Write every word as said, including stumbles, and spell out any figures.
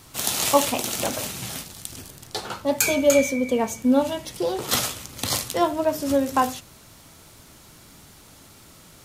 Okej, dobra. Ja tutaj biorę sobie teraz nożyczki i po prostu sobie patrzę.